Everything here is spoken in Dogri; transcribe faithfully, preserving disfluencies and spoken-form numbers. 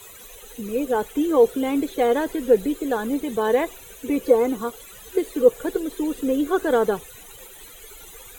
में रातीं ऑकलैंड शैह्रा च गड्डी चलाने दे बारै बेचैन हा ते सुरक्खत मसूस नेईं हा करा दा।